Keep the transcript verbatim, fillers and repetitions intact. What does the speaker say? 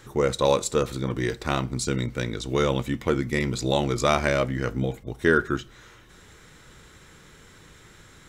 quest, all that stuff is going to be a time-consuming thing as well. And if you play the game as long as I have, you have multiple characters.